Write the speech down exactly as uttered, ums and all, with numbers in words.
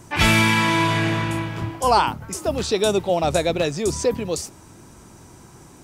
Olá, estamos chegando com o Navega Brasil, sempre mostrando